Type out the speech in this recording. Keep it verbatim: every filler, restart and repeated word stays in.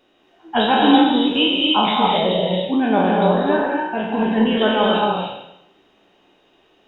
Es va construir al sud-est una nova torre per contenir la nova torre.